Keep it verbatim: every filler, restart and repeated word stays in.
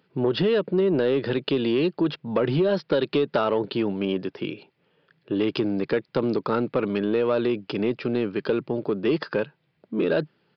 मुझे अपने नए घर के लिए कुछ बढ़िया स्तर के तारों की उम्मीद थी, लेकिन निकटतम दुकान पर मिलने वाले गिने चुने विकल्पों को देखकर मेरा